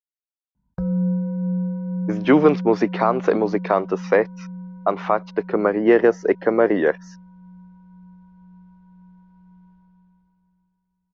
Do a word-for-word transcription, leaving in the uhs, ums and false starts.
Ils giuvens musicants e musicantas sez han fatg da camarieras e camariers.